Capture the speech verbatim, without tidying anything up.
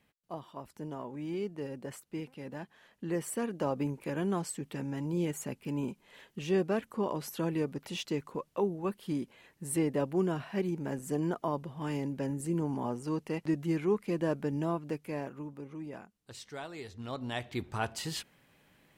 آخافتناوی دست پیکه ده لسر دابین کرنا سوتمنی سکنی جبر که استرالیا بتشته که او وکی زیده بونا هری مزن آبهاین بنزین و مازوت ده دیرو که ده بناو ده که رو برویا. Australia is not an active participant.